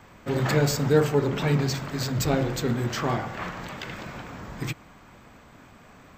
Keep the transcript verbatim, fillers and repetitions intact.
Test, and therefore the plaintiff is entitled to a new trial.